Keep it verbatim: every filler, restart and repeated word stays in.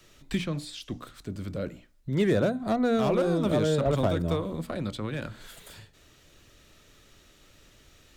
Tysiąc sztuk wtedy wydali. Niewiele, ale ale, ale, no wiesz, ale, ale fajno. To fajno, czemu nie?